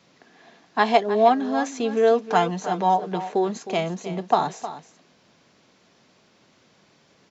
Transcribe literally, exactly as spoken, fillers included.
I had warned her several times about the phone scams in the past